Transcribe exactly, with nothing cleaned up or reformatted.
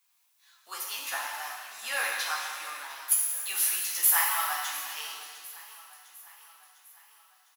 With InDriver, you're in charge of your rides. You're free to decide how much you pay.